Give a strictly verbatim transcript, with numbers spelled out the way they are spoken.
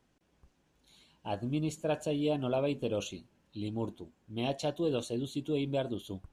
Administratzailea nolabait erosi, limurtu, mehatxatu edo seduzitu egin behar duzu.